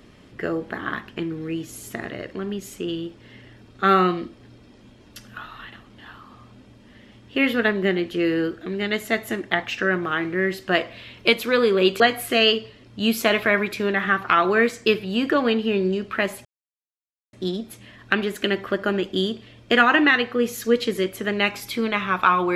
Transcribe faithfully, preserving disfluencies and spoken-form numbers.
go back and reset it. Let me see. Um, oh, I don't know. Here's what I'm gonna do. I'm gonna set some extra reminders, but it's really late. Let's say you set it for every two and a half hours. If you go in here and you press eat, I'm just gonna click on the eat. It automatically switches it to the next two and a half hours.